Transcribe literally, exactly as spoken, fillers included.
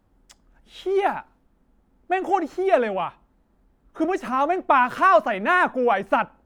เหี้ยแม่งโคตรเหี้ยเลยว่ะคือเมื่อเช้าแม่งปาข้าวใส่หน้ากูไอ้สัตว์